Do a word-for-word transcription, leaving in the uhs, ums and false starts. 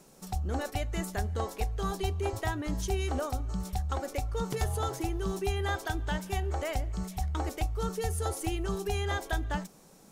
No me aprietes tanto que toditita me enchilo. Aunque te confieso si no hubiera tanta gente. Aunque te confieso si no hubiera tanta gente.